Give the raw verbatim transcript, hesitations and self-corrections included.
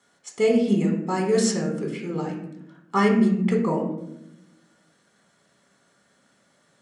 Stay here by yourself if you like. I mean to go.